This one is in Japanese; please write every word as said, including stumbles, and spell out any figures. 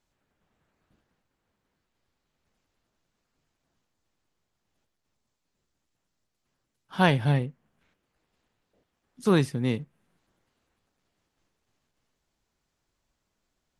はいはい。そうですよね。